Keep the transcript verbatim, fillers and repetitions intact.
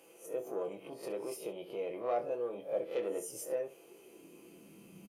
fuori tutte le questioni che riguardano il perché dell'esistenza